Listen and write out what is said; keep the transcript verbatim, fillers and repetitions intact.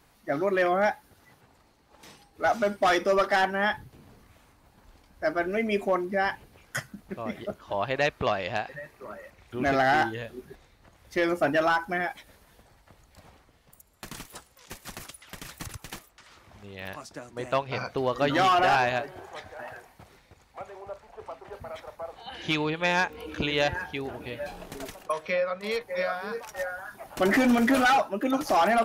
อย่างรวดเร็วฮะแล้วไปปล่อยตัวประกันนะฮะแต่มันไม่มีคนใช่ไหมก็ขอให้ได้ปล่อยฮะนั่นแหละเชิงสัญลักษณ์นะฮะเนี่ยไม่ต้องเห็นตัวก็ยิงได้ฮะคิวใช่ไหมฮะเคลียร์คิวโอเคโอเคตอนนี้เคลียร์มันขึ้นมันขึ้นแล้วมันขึ้นลูกศรให้เรา